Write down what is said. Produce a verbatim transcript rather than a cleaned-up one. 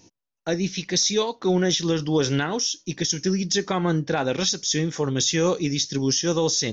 Edificació que uneix les dues naus i que s'utilitza com a entrada, recepció, informació i distribució del centre.